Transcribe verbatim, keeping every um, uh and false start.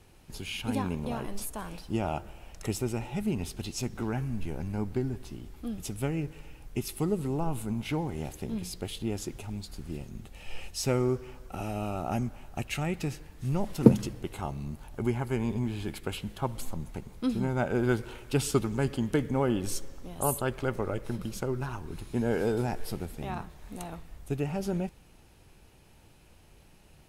It's a shining yeah, yeah, light. Yeah, I understand. Yeah, because there's a heaviness, but it's a grandeur, a nobility. Mm. It's a very, it's full of love and joy, I think, mm. especially as it comes to the end. So uh, I'm, I try to not to let it become, we have an English expression, tub thumping. Mm-hmm. Do you know that? Uh, just sort of making big noise. Yes. Aren't I clever? I can be so loud. You know, uh, that sort of thing. Yeah, no. That it has a message.